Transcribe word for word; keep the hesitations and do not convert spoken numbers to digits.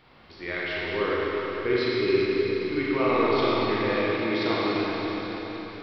is the actual word. Basically, you would dwell on something in your head, give me something